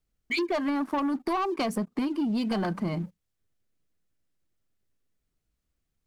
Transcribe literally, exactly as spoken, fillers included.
नहीं कर रहे हैं फॉलो तो हम कह सकते हैं कि ये गलत है।